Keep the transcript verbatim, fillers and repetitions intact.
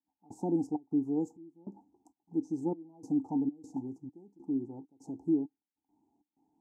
uh, settings like reverse reverb, which is very nice in combination with gated reverb that's up here.